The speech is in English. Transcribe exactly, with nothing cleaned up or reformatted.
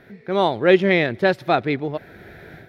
Come on, raise your hand. Testify, people.